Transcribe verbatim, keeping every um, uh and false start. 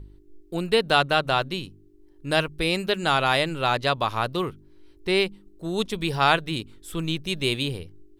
उं'दे दादा-दादी नरपेंद्र नारायण राजा बहादुर ते कूच बिहार दी सुनीति देवी हे।